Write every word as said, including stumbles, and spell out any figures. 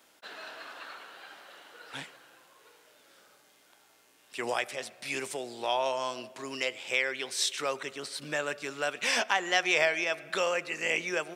Right? If your wife has beautiful, long, brunette hair, you'll stroke it, you'll smell it, you'll love it. I love your hair, you have gorgeous hair, you have